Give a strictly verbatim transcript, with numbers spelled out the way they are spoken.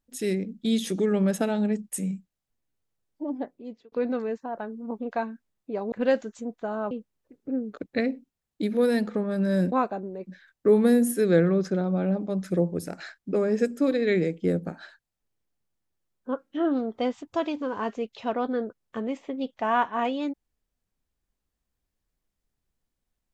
그치? 이 죽을 놈의 사랑을 했지. 이 죽을 놈의 사랑, 뭔가 영. 그래도 진짜 음, 그래? 이번엔 그러면은 화 같네. 로맨스 멜로 드라마를 한번 들어보자. 너의 스토리를 얘기해봐. 내 스토리는 아직 결혼은 안 했으니까 아이엔